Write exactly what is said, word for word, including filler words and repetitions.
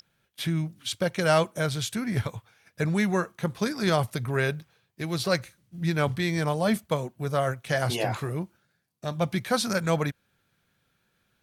to spec it out as a studio. And we were completely off the grid. It was like, you know, being in a lifeboat with our cast yeah. and crew. Um, but because of that, nobody